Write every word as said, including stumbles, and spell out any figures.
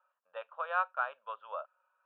দেখয়া kite বজোৱা